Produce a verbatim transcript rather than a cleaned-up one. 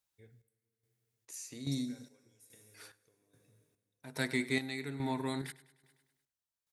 Sí, hasta que quede negro el morrón.